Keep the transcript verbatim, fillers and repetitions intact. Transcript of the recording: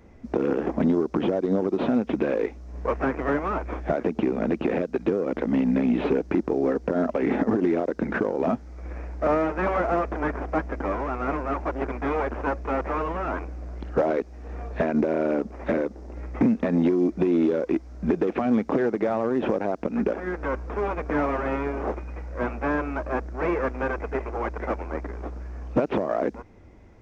uh, when you were presiding over the Senate today. Well, thank you very much. I think you, I think you had to do it. I mean, these uh, people were apparently really out of control, huh? Uh, they were out to make a spectacle, and I don't know what you can do except uh, draw the line. Right, and uh, uh, and you, the uh, did they finally clear the galleries? What happened? They cleared uh, two of the galleries, and then uh, readmitted the people who were the troublemakers. That's all right.